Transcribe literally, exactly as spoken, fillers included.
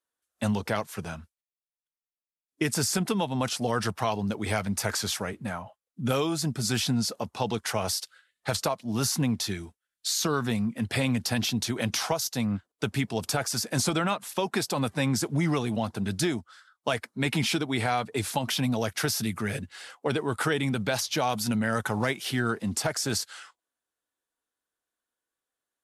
and look out for them. It's a symptom of a much larger problem that we have in Texas right now. Those in positions of public trust have stopped listening to, serving, and paying attention to, and trusting the people of Texas. And so they're not focused on the things that we really want them to do, like making sure that we have a functioning electricity grid, or that we're creating the best jobs in America right here in Texas.